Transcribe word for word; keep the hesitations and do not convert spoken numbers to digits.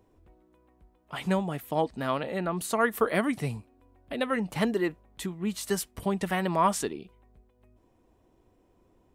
I know my fault now, and I'm sorry for everything. I never intended it to reach this point of animosity.